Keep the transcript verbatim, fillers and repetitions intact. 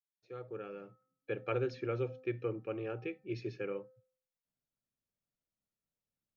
Una refutació acurada, per part dels filòsofs Tit Pomponi Àtic i Ciceró.